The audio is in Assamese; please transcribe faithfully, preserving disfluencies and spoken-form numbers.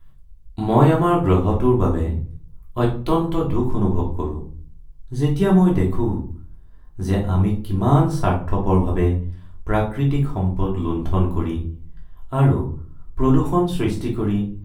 মই আমাৰ গ্ৰহটোৰ বাবে অত্যন্ত দুখ অনুভৱ কৰোঁ যেতিয়া মই দেখোঁ যে আমি কিমান স্বাৰ্থপৰভাৱে প্ৰাকৃতিক সম্পদ লুণ্ঠন কৰি আৰু প্ৰদূষণ সৃষ্টি কৰি